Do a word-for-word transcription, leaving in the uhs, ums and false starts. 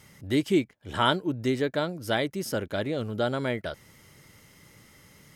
देखीक, ल्हान उद्देजकांक जायतीं सरकारी अनुदानां मेळटात.